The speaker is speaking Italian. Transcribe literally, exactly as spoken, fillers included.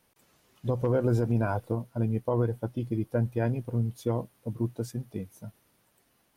Dopo averlo esaminato, alle mie povere fatiche di tanti anni pronunziò la brutta sentenza.